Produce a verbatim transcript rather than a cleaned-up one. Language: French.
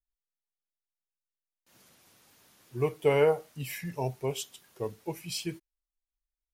L'auteur y fut en poste comme officier.